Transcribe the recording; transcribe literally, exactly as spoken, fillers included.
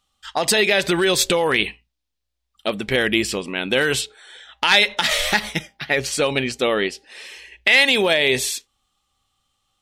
I'll tell you guys the real story of the Paradisos, man. There's, I, I have so many stories. Anyways,